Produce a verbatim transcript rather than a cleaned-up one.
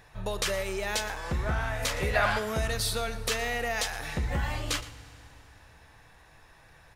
Botella y las mujeres solteras.